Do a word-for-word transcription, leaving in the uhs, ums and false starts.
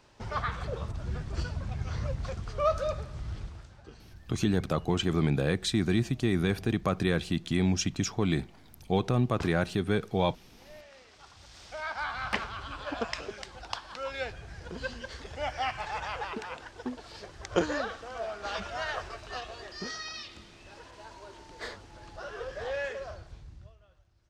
Το χίλια επτακόσια εβδομήντα έξι ιδρύθηκε η δεύτερη Πατριαρχική Μουσική Σχολή, όταν πατριάρχευε ο Απ...